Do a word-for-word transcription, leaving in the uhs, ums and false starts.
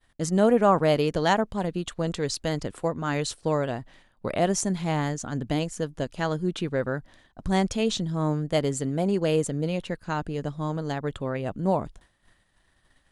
As noted already, the latter part of each winter is spent at Fort Myers, Florida, where Edison has, on the banks of the Chattahoochee River, a plantation home that is in many ways a miniature copy of the home and laboratory up north.